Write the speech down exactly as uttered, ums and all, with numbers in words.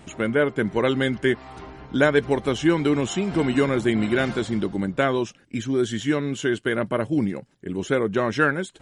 suspender temporalmente la deportación de unos cinco millones de inmigrantes indocumentados y su decisión se espera para junio. El vocero Josh Earnest